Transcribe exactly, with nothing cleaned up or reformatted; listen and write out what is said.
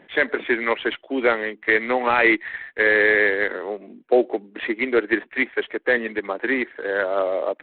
sempre se nos escudan en que non hai eh, un pouco seguindo as directrices que teñen de Madrid eh, a